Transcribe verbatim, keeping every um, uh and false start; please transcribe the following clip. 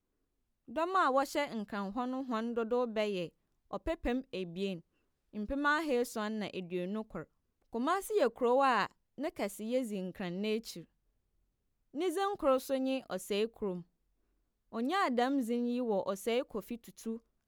Dɔm a wɔhyɛ nkanhɔ no hɔn dodow bɛyɛ ɔpepem ebien, mpem ahanson na aduonu kron. Kumasi yɛ kurow a ne kɛseyɛ dzi nkran n'ekyir. Ne dzin kor nso nye Osɛe kurom. Onyaa dɛm dzin yi wɔ Osɛe Kofi Tutu